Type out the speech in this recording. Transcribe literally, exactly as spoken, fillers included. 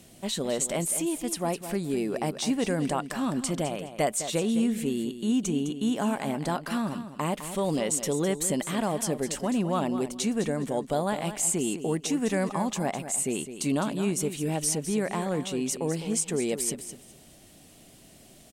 Specialist and see if it's right for you at Juvederm dot com today. That's J U V E D E R M dot com. Add fullness to lips in adults over twenty-one with Juvederm Volbella X C or Juvederm Ultra X C. Do not use if you have severe allergies or a history of severe